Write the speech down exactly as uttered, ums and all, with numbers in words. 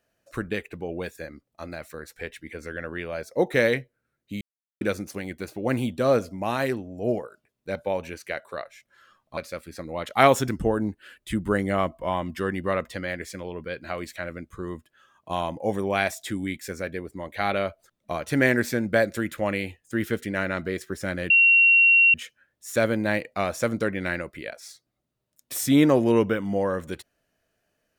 predictable with him on that first pitch, because they're going to realize, okay, he doesn't swing at this, but when he does, my Lord, that ball just got crushed. Uh, it's definitely something to watch. I also think it's important to bring up, um, Jordan, you brought up Tim Anderson a little bit and how he's kind of improved um, over the last two weeks, as I did with Moncada. Uh, Tim Anderson batting three twenty, three fifty-nine on base percentage, seven thirty-nine O P S. Seeing a little bit more of the